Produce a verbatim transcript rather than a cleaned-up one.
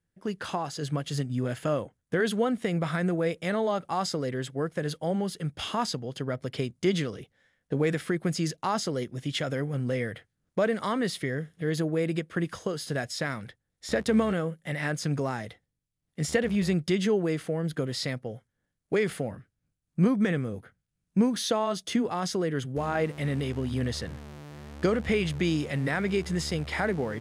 costs as much as an U F O. There is one thing behind the way analog oscillators work that is almost impossible to replicate digitally, the way the frequencies oscillate with each other when layered. But in Omnisphere, there is a way to get pretty close to that sound. Set to mono and add some glide. Instead of using digital waveforms, go to Sample, Waveform, Moog Minimoog. Moog saws two oscillators wide and enable unison. Go to page B and navigate to the same category